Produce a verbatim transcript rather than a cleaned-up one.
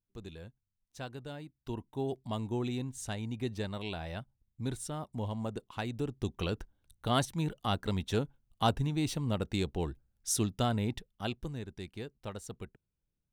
മുപ്പതില് Chagatai Turco Mongolian സൈനിക ജനറലായ മിർസ മുഹമ്മദ് ഹൈദർ ദുഗ്ലത്ത് കാശ്മീർ ആക്രമിച്ച് അധിനിവേശം നടത്തിയപ്പോൾ സുൽത്താനേറ്റ് അല്പനേരത്തേക്ക് തടസ്സപ്പെട്ടു.